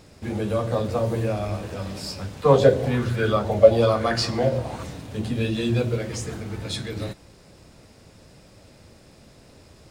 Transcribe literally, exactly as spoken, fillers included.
En primer lloc, al Jaume i als actors i actrius de la companyia La Màxima d'aquí de Lleida per aquesta interpretació que ens han